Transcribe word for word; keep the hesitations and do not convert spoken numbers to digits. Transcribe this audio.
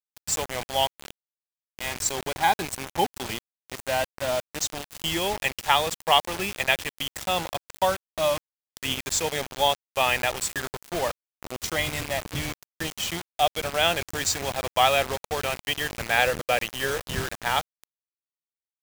so long. And so what happens, and hopefully, is that uh, this will heal and callus properly and actually become a part of the, the Sauvignon Blanc vine that was here before. We'll train in that new green shoot up and around, and pretty soon we'll have a bilateral cordon vineyard in a matter of about a year, year and a half.